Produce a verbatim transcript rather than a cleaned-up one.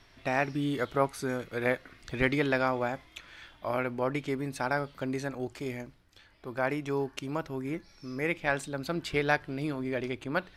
Tyre भी approx रे, radial लगा हुआ है और बॉडी केबिन सारा कंडीशन ओके है। तो गाड़ी जो कीमत होगी मेरे ख्याल से लमसम छः लाख नहीं होगी गाड़ी की कीमत,